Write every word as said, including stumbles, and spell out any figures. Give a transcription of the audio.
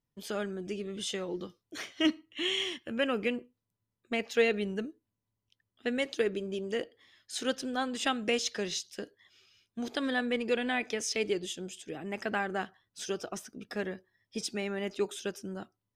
Kimse ölmedi gibi bir şey oldu. Ben o gün metroya bindim ve metroya bindiğimde suratımdan düşen beş karıştı. Muhtemelen beni gören herkes şey diye düşünmüştür, yani ne kadar da suratı asık bir karı. Hiç meymenet yok suratında.